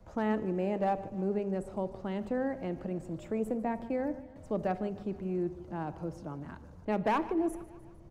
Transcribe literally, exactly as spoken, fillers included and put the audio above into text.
plant. We may end up moving this whole planter and putting some trees in back here. So we'll definitely keep you uh, posted on that. Now back in this